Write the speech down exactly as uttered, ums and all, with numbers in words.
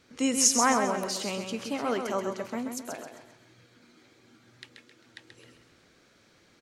The smiling one has changed. You can't really tell the difference, but...